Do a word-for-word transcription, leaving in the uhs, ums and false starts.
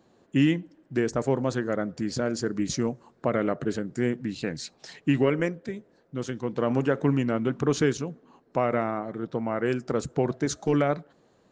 y de esta forma se garantiza el servicio para la presente vigencia. Igualmente, nos encontramos ya culminando el proceso para retomar el transporte escolar